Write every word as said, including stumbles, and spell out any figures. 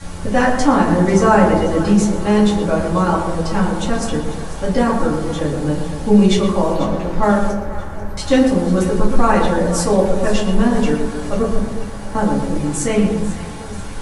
At that time there resided in a decent mansion about a mile from the town of Chester a dapper little gentleman, whom we shall call Doctor Parker. This gentleman was the proprietor and sole professional manager of a... I don't think insane.